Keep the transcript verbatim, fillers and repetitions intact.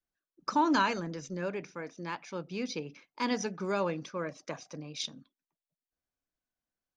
Kong Island is noted for its natural beauty and is a growing tourist destination.